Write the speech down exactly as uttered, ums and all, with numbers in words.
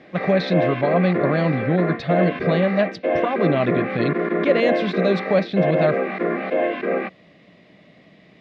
The questions revolving around your retirement plan, that's probably not a good thing. Get answers to those questions with our